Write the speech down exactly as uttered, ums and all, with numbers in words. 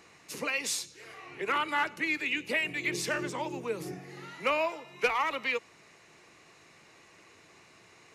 place. It ought not be that you came to get service over with. No, there ought to be a